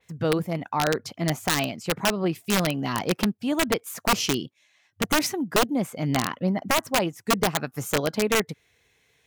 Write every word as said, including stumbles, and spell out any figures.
both an art and a science. You're probably feeling that. It can feel a bit squishy, but there's some goodness in that. I mean, that's why it's good to have a facilitator to